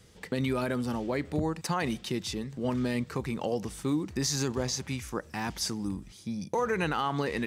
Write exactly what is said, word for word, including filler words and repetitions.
Menu items on a whiteboard, tiny kitchen, one man cooking all the food. This is a recipe for absolute heat. Ordered an omelet in a